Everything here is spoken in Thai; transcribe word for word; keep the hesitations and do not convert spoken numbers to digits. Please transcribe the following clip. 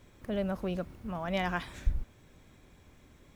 ก็เลยมาคุยกับหมอเนี่ยแหละค่ะ